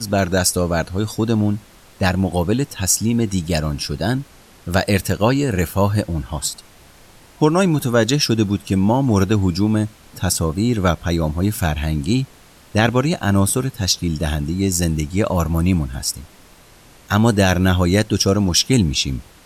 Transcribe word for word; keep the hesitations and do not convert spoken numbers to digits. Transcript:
بر دستاوردهای خودمون در مقابل تسلیم دیگران شدن و ارتقای رفاه اونهاست. هورنای متوجه شده بود که ما مورد هجوم تصاویر و پیام‌های فرهنگی درباره عناصر تشکیل دهنده زندگی آرمانیمون هستیم. اما در نهایت دچار مشکل میشیم